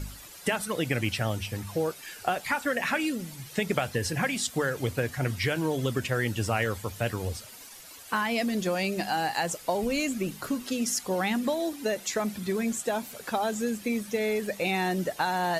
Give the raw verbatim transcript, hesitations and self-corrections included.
definitely going to be challenged in court. Uh, Catherine, how do you think about this, and how do you square it with a kind of general libertarian desire for federalism? I am enjoying, uh, as always, the kooky scramble that Trump doing stuff causes these days. And uh,